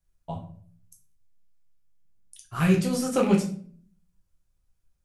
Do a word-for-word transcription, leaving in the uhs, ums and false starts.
哦，哎，就是这么